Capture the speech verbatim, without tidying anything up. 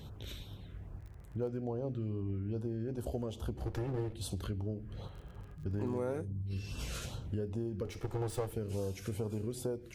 Il y a des moyens de... Il y a des, il y a des fromages très protéinés qui sont très bons. Il y a des... Ouais. Il y a des... Bah, tu peux commencer à faire... Tu peux faire des recettes.